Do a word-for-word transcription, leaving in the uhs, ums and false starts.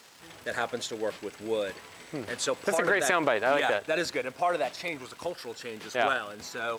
that happens to work with wood. Hmm. And so part That's a great soundbite. I like yeah, that. That is good. And part of that change was a cultural change as yeah. well. And so